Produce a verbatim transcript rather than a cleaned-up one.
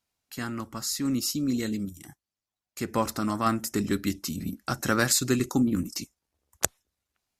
che hanno passioni simili alle mie, che portano avanti degli obiettivi attraverso delle community.